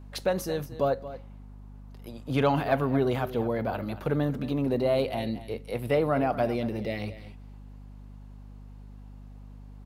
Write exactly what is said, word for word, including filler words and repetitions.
expensive, but you don't ever really have to worry about them. You put them in at the beginning of the day, and if they run out by the end of the day,